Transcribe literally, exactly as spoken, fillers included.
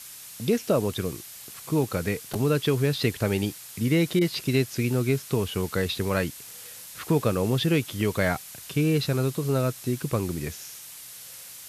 ゲストはもちろん、福岡で友達を増やしていくためにリレー形式で次のゲストを紹介してもらい、福岡の面白い起業家や経営者などとつながっていく番組です。